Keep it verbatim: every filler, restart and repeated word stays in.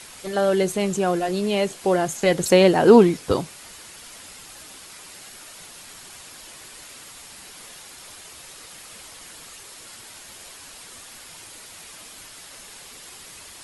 en la adolescencia o la niñez por hacerse el adulto.